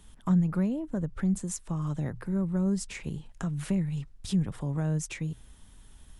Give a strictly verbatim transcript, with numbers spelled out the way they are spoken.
On the grave of the prince's father grew a rose tree, a very beautiful rose tree.